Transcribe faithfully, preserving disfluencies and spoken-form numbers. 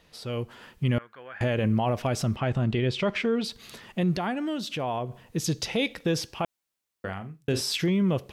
So, you know, go ahead and modify some Python data structures. And Dynamo's job is to take this Python program, this stream of